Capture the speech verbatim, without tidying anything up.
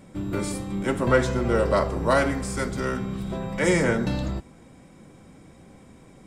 There's information in there about the Writing Center and